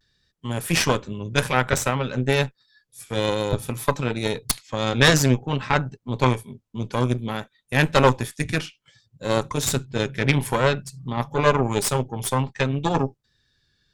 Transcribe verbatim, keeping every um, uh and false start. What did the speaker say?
ما فيش وقت انه داخل على كاس العالم للانديه في في الفتره اللي جايه، فلازم يكون حد متواجد متواجد معاه. يعني انت لو تفتكر آه، قصه كريم فؤاد مع كولر وسام قمصان كان دوره